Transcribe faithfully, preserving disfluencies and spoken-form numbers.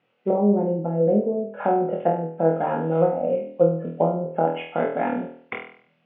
long-running bilingual current affairs program Murray was one such program.